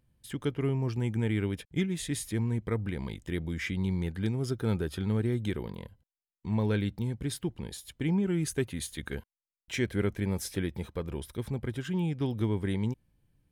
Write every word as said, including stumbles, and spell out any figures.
которую можно игнорировать, или системной проблемой, требующей немедленного законодательного реагирования. Малолетняя преступность. Примеры и статистика. Четверо тринадцатилетних подростков на протяжении долгого времени